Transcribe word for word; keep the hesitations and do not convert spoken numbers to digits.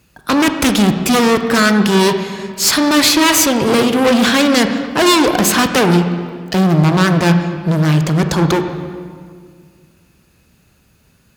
ꯑꯃꯠꯇꯒꯤ ꯇꯤꯜ ꯀꯥꯡꯒꯤ ꯁꯃꯁ꯭ꯌꯥꯁꯤꯡ ꯂꯩꯔꯣꯏ ꯍꯥꯏꯅ ꯑꯩ ꯑꯁꯥ ꯇꯧꯏ꯫ ꯑꯩꯅ ꯃꯃꯥꯡꯗ ꯅꯨꯡꯉꯥꯏꯇꯕ ꯊꯧꯗꯣꯛ